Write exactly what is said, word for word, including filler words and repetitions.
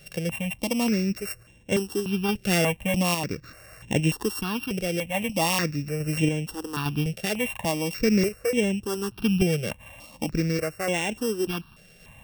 seleções permanentes antes de voltar ao plenário. A discussão sobre a legalidade de um vigilante armado em cada escola ou semestre foi ampla na tribuna. O primeiro a falar foi o vereador